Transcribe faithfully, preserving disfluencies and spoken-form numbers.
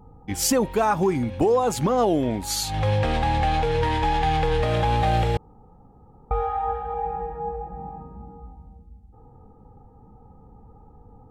Seu carro em boas mãos.